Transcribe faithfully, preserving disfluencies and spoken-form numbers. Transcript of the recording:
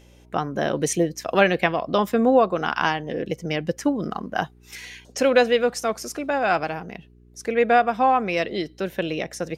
och beslut, vad det nu kan vara. De förmågorna är nu lite mer betonande. Tror du att vi vuxna också skulle behöva öva det här mer? Skulle vi behöva ha mer ytor för lek så att vi